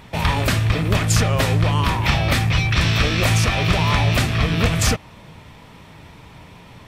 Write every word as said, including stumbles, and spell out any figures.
What you want? What you want? What you